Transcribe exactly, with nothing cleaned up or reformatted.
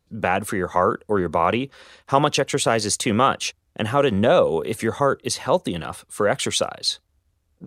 bad for your heart or your body, how much exercise is too much, and how to know if your heart is healthy enough for exercise.